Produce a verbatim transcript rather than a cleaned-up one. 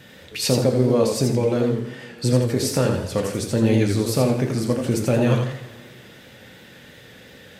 Pisanka była symbolem zmartwychwstania, zmartwychwstania Jezusa, ale tego zmartwychwstania